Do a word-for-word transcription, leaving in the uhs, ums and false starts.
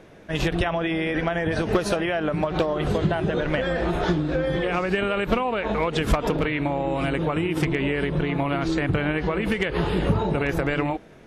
Cerchiamo di rimanere su questo livello, è molto importante per me. A vedere dalle prove, oggi hai fatto primo nelle qualifiche, ieri primo sempre nelle qualifiche, dovreste avere uno